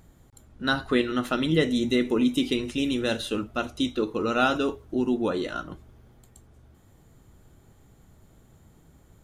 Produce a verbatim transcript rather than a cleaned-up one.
Nacque in una famiglia di idee politiche inclini verso il Partito Colorado uruguaiano.